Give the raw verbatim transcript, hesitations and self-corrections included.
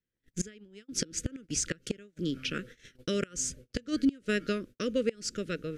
zajmującym stanowiska kierownicze oraz tygodniowego obowiązkowego